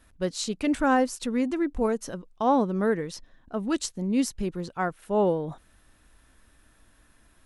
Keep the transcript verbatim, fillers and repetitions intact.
but she contrives to read the reports of all the murders, of which the newspapers are full.